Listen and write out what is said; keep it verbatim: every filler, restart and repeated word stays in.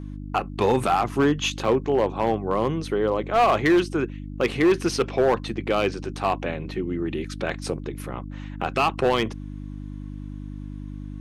above average total of home runs, where you're like, oh, here's the like here's the support to the guys at the top end who we really expect something from. At that point,